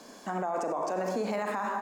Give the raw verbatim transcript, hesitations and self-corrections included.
ทางเราจะบอกเจ้าหน้าที่ให้นะคะ